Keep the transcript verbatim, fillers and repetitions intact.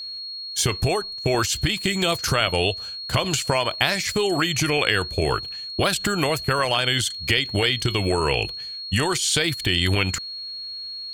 Support for Speaking of Travel comes from Asheville Regional Airport, Western North Carolina's gateway to the world. Your safety when